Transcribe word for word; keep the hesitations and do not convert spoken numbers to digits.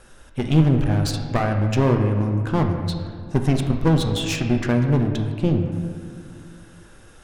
It even passed by a majority among the Commons that these proposals should be transmitted to the king.